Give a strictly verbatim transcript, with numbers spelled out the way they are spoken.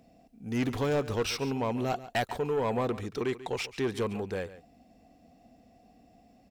নির্ভয়া ধর্ষণ মামলা এখনো আমার ভেতরে কষ্টের জন্ম দেয়।